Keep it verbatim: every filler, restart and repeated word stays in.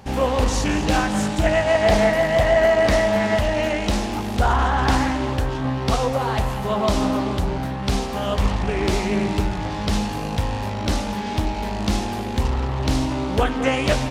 For should I stay, find a rifle of blade. One day